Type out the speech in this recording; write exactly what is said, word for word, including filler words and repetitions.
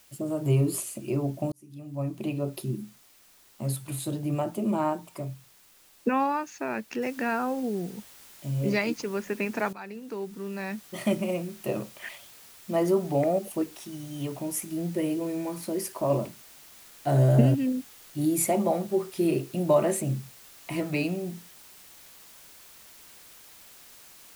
Graças a Deus, eu consegui um bom emprego aqui. Eu sou professora de matemática. Nossa, que legal! É, Gente, você tem trabalho em dobro, né? então, mas o bom foi que eu consegui emprego em uma só escola. Uhum. E isso é bom porque, embora assim, é bem